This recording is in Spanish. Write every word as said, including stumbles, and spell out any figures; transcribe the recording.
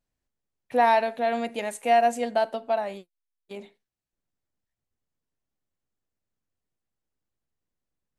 Claro, claro, me tienes que dar así el dato para ir.